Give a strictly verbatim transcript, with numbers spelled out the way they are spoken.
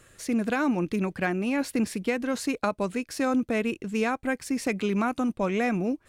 συνδράμουν την Ουκρανία στην συγκέντρωση αποδείξεων περί διάπραξης εγκλημάτων πολέμου